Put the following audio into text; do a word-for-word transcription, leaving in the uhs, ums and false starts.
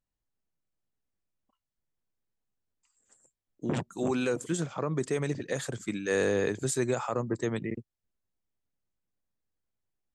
و- والفلوس الحرام بتعمل ايه في الاخر؟ في ال- الفلوس اللي جايه حرام بتعمل ايه؟